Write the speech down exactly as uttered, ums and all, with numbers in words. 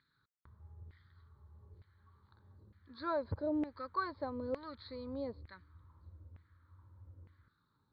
джой в крыму какое самое лучшее место